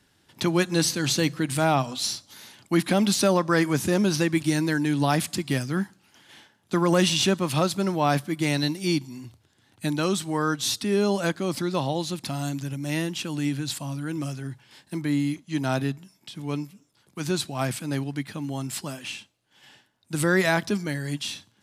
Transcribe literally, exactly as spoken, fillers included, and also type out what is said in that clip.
to witness their sacred vows. We've come to celebrate with them as they begin their new life together. The relationship of husband and wife began in Eden, and those words still echo through the halls of time that a man shall leave his father and mother and be united to one with his wife, and they will become one flesh. The very act of marriage